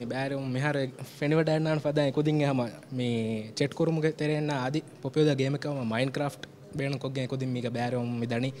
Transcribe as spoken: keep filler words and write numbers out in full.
බෑර මෙහර ෆෙනිවටයන්නාන් පදයි කොදින් හම මේ චෙට් කුරුමුගේ තෙරෙන්න ආදි පොපියෝද ගේම එකම මයින්ක්‍රාෆ්ට් බේන කොග්ගේ කොදින් මේක බෑරම් මිදනි